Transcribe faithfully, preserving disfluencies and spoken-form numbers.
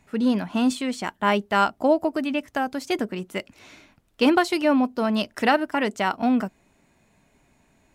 フリーの編集者、ライター、広告ディレクターとして独立。現場主義をモットーにクラブカルチャー、音楽